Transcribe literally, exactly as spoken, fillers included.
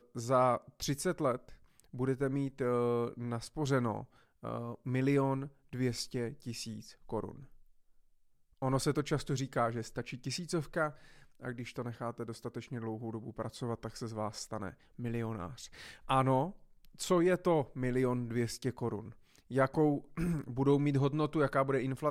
za třicet let budete mít uh, naspořeno uh, milion dvěstě tisíc korun. Ono se to často říká, že stačí tisícovka a když to necháte dostatečně dlouhou dobu pracovat, tak se z vás stane milionář. Ano, co je to milion dvěstě korun? Jakou budou mít hodnotu, jaká bude inflace?